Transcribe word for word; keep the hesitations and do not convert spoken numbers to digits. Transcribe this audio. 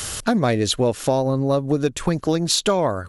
I might as well fall in love with a twinkling star.